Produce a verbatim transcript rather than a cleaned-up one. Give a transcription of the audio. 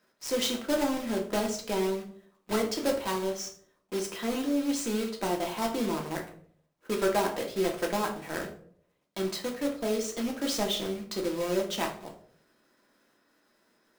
So she put on her best gown, went to the palace, was kindly received by the happy monarch, who forgot that he had forgotten her, and took her place in the procession to the royal chapel.